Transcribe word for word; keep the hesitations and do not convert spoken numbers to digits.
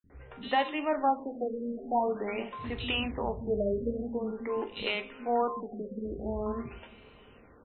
That river was settled in Friday, fifteenth of July twenty twenty-two at four fifty-three a m